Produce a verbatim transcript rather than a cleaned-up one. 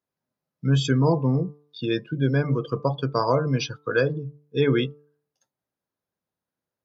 Monsieur Mandon, qui est tout de même votre porte-parole, mes chers collègues… Eh oui